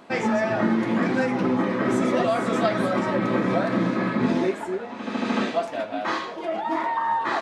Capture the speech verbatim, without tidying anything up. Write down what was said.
Thanks, man. This is what ours was like when I was here. What? They must have had it.